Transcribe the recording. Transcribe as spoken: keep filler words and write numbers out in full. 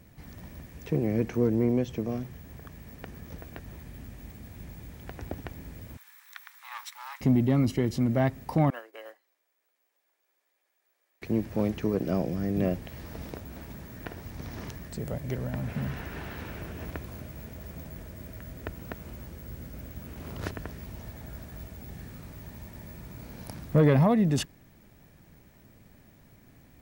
Turn your head toward me, Mister Vaughn. Can be demonstrated in the back corner there. Can you point to it and outline that? Let's see if I can get around here. Very good. How would you describe